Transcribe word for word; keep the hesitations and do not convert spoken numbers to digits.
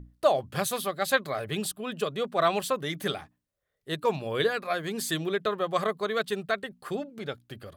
ତ ଅଭ୍ୟାସ ସକାଶେ ଡ୍ରାଇଭିଂ ସ୍କୁଲ ଯଦିଓ ପରାମର୍ଶ ଦେଇଥିଲା, ଏକ ମଇଳା ଡ୍ରାଇଭିଂ ସିମୁଲେଟର ବ୍ୟବହାର କରିବା ଚିନ୍ତାଟି ଖୁବ୍ ବିରକ୍ତିକର।